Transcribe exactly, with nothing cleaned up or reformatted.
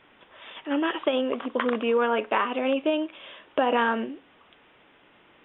And I'm not saying that people who do are, like, bad or anything, but, um,